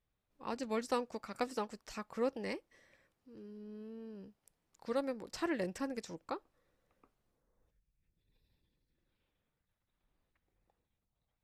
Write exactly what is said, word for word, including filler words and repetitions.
아주 멀지도 않고 가깝지도 않고 다 그렇네? 음, 그러면 뭐 차를 렌트하는 게 좋을까?